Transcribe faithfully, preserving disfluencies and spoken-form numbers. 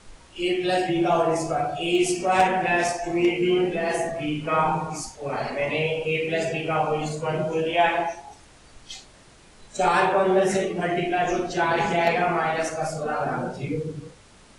a plus b का whole square, a square plus two A B plus b का square. मैंने a plus b का whole square बोल दिया है। चार को अंदर से मल्टीप्लाई, जो चार क्या आएगा माइनस का सोलह बराबर जीरो।